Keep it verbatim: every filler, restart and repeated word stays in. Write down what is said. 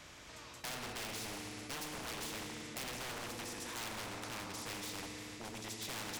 elevation, inspiration, and as always, this is high-level conversation where we just challenge